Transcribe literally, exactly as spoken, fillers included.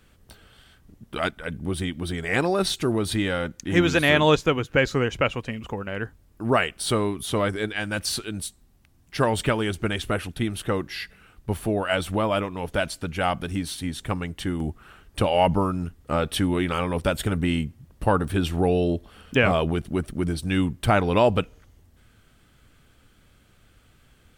I, I, was he was he an analyst or was he a? He, he was, was an a, analyst that was basically their special teams coordinator. Right. So so I and, and that's and Charles Kelly has been a special teams coach before as well. I don't know if that's the job that he's he's coming to to Auburn uh, to. You know, I don't know if that's going to be part of his role yeah. uh, with with with his new title at all. But